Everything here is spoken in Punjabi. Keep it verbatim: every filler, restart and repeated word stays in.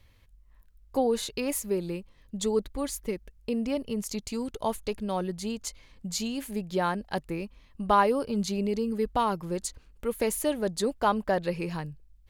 ਘੋਸ਼ ਇਸ ਵੇਲੇ ਜੋਧਪੁਰ ਸਥਿਤ ਇੰਡੀਅਨ ਇੰਸਟੀਚਿਊਟ ਆਫ਼ ਟੈਕਨੋਲੋਜੀ 'ਚ ਜੀਵ ਵਿਗਿਆਨ ਅਤੇ ਬਾਇਓ ਇੰਜੀਨੀਅਰਿੰਗ ਵਿਭਾਗ ਵਿੱਚ ਪ੍ਰੋਫ਼ੈਸਰ ਵਜੋਂ ਕੰਮ ਕਰ ਰਹੇ ਹਨ।